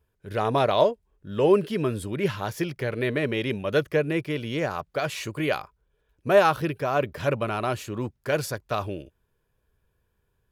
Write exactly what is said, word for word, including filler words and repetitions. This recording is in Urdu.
راماراؤ، لون کی منظوری حاصل کرنے میں میری مدد کرنے کے لیے آپ کا شکریہ۔ میں آخر کار گھر بنانا شروع کر سکتا ہوں۔